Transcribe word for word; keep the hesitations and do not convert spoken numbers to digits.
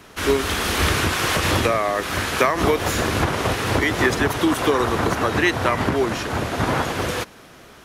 Так, там вот, видите, если в ту сторону посмотреть, там больше.